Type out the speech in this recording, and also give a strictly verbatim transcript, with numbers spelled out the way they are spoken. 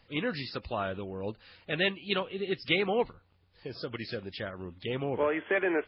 energy supply of the world, and then, you know, it, it's game over. As somebody said in the chat room, game over. Well, you said in the